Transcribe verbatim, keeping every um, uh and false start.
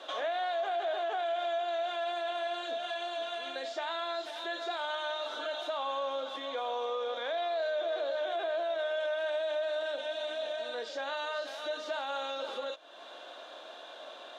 نشست زخم تازیانه، نشست زخم